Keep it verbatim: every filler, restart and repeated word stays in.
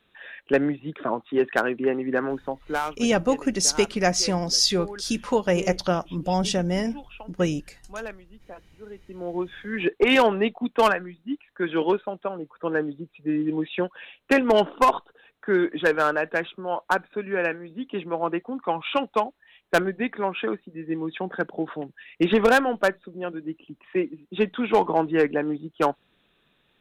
la musique, enfin antillaise, caribéenne évidemment au sens large. Il y a beaucoup de spéculations sur qui pourrait être Benjamin Brigue. Moi, la musique, ça a toujours été mon refuge. Et en écoutant la musique, ce que je ressentais en écoutant de la musique, c'était des émotions tellement fortes que j'avais un attachement absolu à la musique et je me rendais compte qu'en chantant, ça me déclenchait aussi des émotions très profondes. Et j'ai vraiment pas de souvenir de déclic. C'est, j'ai toujours grandi avec la musique et en